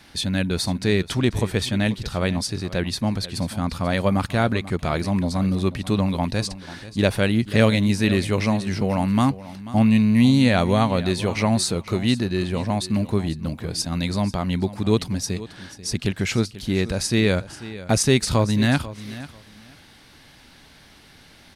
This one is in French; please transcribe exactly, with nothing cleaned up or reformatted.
professionnels de santé et tous les professionnels qui travaillent dans ces établissements parce qu'ils ont fait un travail remarquable et que par exemple dans un de nos hôpitaux dans le Grand Est, il a fallu réorganiser les urgences du jour au lendemain en une nuit et avoir des urgences Covid et des urgences non Covid. Donc c'est un exemple parmi beaucoup d'autres, mais c'est, c'est quelque chose qui est assez, assez extraordinaire.